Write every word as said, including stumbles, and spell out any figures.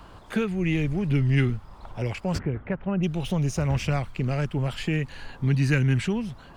Que vouliez-vous de mieux? Alors je pense que quatre-vingt-dix pour cent des salons chars qui m'arrêtent au marché me disaient la même chose.